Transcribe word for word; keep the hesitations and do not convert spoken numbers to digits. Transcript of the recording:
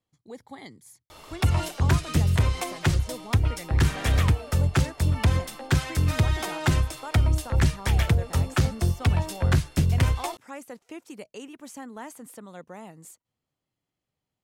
with Quince. Quince has all the jet-setting essentials you'll want for your next trip, like European linen, premium leather jackets, buttery soft Italian leather bags, and so much more. And it's all priced at fifty to eighty percent less than similar brands.